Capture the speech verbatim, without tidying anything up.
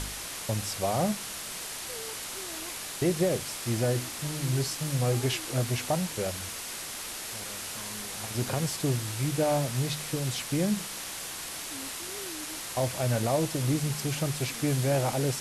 Und zwar seht selbst, die Seiten müssen neu äh, bespannt werden. Also kannst du wieder nicht für uns spielen? Auf einer Laute in diesem Zustand zu spielen wäre alles